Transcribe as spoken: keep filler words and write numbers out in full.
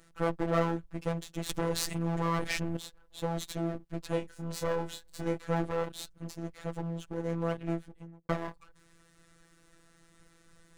Crocodile began to disperse in all directions, so as to betake themselves to their coverts and to the caverns where they might live in the dark.